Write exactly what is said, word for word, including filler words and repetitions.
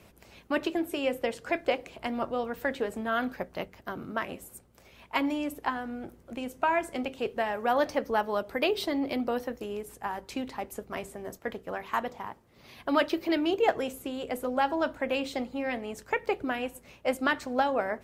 What you can see is there's cryptic and what we'll refer to as non-cryptic um, mice. And these, um, these bars indicate the relative level of predation in both of these uh, two types of mice in this particular habitat. And what you can immediately see is the level of predation here in these cryptic mice is much lower